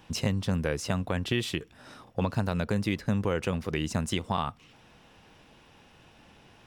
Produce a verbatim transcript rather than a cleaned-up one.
签证的相关知识。我们看到呢，根据特恩布尔政府的一项计划，